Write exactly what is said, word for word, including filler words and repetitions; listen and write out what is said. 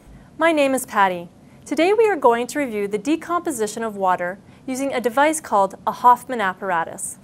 My name is Patty. Today we are going to review the decomposition of water using a device called a Hoffman apparatus.